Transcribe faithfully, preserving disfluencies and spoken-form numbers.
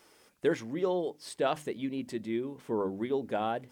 There's real stuff that you need to do for a real God